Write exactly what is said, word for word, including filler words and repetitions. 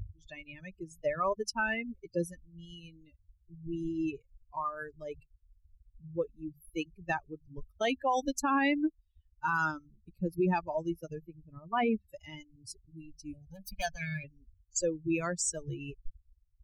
dynamic is there all the time, it doesn't mean we are like what you think that would look like all the time. Um, because we have all these other things in our life and we do live together, and so we are silly